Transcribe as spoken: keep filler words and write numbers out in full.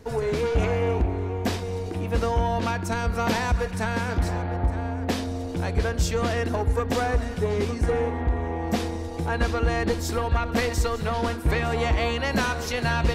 Even though all my times are happy times, I get unsure and hope for brighter days. I never let it slow my pace, so knowing failure ain't an option. I've been